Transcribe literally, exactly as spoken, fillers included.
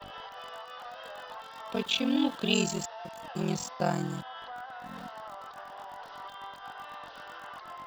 Почему кризис в Афганистане?